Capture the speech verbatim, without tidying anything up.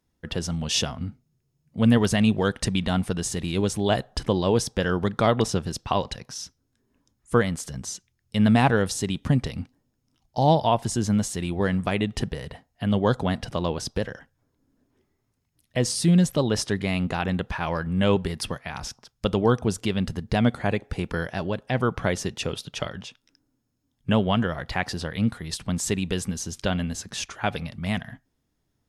was shown. When there was any work to be done for the city, it was let to the lowest bidder regardless of his politics. For instance, in the matter of city printing, all offices in the city were invited to bid, and the work went to the lowest bidder. As soon as the Lister gang got into power, no bids were asked, but the work was given to the Democratic paper at whatever price it chose to charge. No wonder our taxes are increased when city business is done in this extravagant manner.